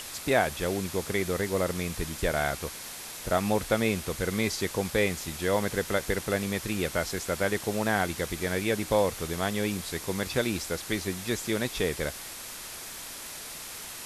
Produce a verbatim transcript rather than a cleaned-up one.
Spiaggia, unico credo regolarmente dichiarato. Tra ammortamento, permessi e compensi, geometre per planimetria, tasse statali e comunali, capitaneria di porto, demanio I N P S e commercialista, spese di gestione eccetera,